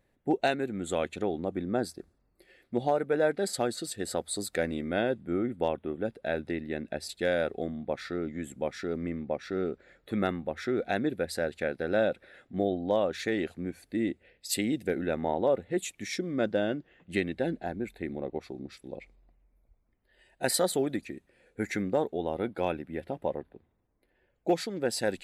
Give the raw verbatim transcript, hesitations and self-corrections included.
Bu əmr müzakirə oluna bilməzdi. Müharibələrdə saysız hesabsız qənimət, böyük var-dövlət əldə edən əskər, onbaşı, yüzbaşı, minbaşı, tümənbaşı, əmir və sərkərdələr, molla, şeyx, müfti, seyid və üləmalar heç düşünmədən yenidən Əmir Teymura qoşulmuşdular. Əsas oydu ki, hökümdar onları qalibiyyətə aparırdı. Qoşun və sərkərdə